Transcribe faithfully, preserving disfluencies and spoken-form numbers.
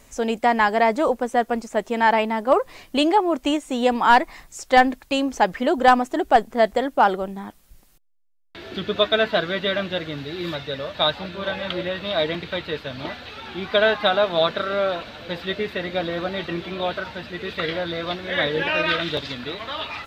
సునీత నాగరాజు, ఉప sarpanch Satyanarayana Goud, Lingamurthy, CMR stunt team సభ్యులు, గ్రామస్తులు తదితరులు పాల్గొన్నారు. చుట్టుపక్కల సర్వే చేయడం జరిగింది. ఈ మధ్యలో కాసింపూర్ అనే విలేజ్ని ఐడెంటిఫై చేశాము. ఇక్కడ చాలా వాటర్ ఫెసిలిటీస్ సరిగా లేవని, డ్రింకింగ్ వాటర్ ఫెసిలిటీస్ సరిగా లేవని మేము ఐడెంటిఫై చేయడం జరిగింది.